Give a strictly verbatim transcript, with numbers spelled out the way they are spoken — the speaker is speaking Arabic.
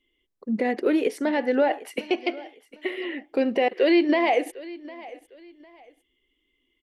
كنت هتقولي اسمها دلوقتي. كنت هتقولي انها اسم.